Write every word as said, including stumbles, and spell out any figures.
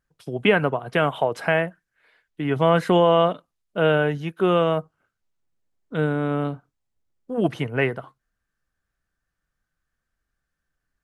普遍的吧，这样好猜。比方说，呃，一个嗯、呃物品类的。